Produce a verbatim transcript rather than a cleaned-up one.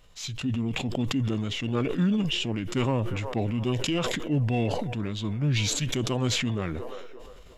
Situé de l'autre côté de la Nationale un, sur les terrains du port de Dunkerque, au bord de la zone logistique internationale.